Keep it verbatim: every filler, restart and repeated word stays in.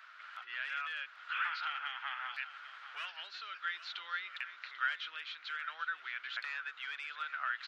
Yeah, you did. Great story. And, well, also a great story, and congratulations are in order. We understand that you and Elin are